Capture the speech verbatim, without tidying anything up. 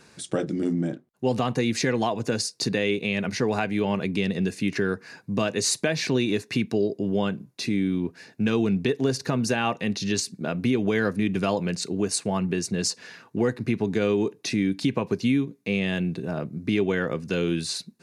spread the movement. Well, Dante, you've shared a lot with us today, and I'm sure we'll have you on again in the future, but especially if people want to know when BitList comes out and to just uh, be aware of new developments with Swan Business, where can people go to keep up with you and uh, be aware of those